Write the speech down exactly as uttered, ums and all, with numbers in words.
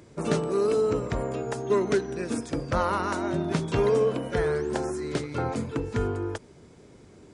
Were witness to my little fantasies.